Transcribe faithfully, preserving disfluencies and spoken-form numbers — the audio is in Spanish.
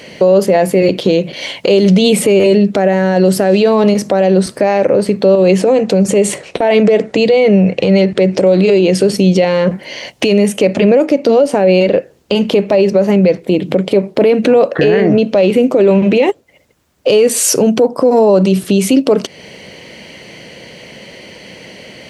todo se hace de que el diésel para los aviones, para los carros y todo eso. Entonces, para invertir en, en el petróleo y eso sí ya tienes que, primero que todo, saber en qué país vas a invertir. Porque, por ejemplo, okay. en mi país, en Colombia, es un poco difícil porque